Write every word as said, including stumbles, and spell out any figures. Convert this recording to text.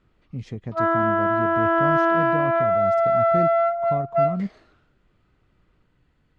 این شرکت فناوری بهداشت ادعا کرده است که اپل کارکنان